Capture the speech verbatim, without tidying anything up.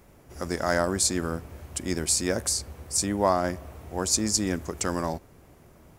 of the I R receiver to either C X, C Y, or C Z input terminal